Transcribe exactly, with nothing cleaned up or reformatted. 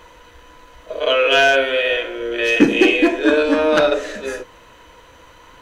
Hola, bienvenidos.